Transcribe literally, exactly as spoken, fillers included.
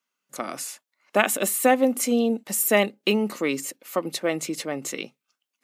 That's a seventeen percent increase from twenty twenty.